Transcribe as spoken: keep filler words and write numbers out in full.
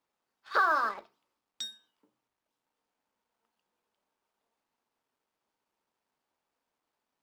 Hard.